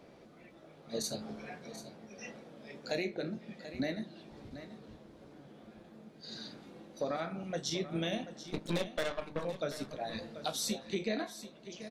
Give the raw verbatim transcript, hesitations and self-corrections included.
ऐसा ऐसा करीब करना, नहीं नहीं नहीं नहीं। कुरान मजीद में इतने पैगंबरों का जिक्र है। अब ठीक है ना, ठीक है।